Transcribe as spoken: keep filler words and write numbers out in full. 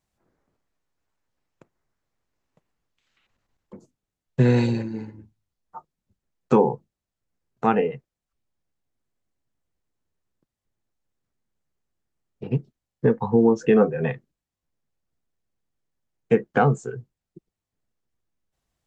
えーっと、バレエ。えでパフォーマンス系なんだよね。え、ダンス？